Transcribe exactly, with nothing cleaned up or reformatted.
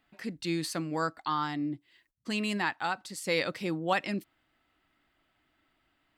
could do some work on cleaning that up to say, okay, what in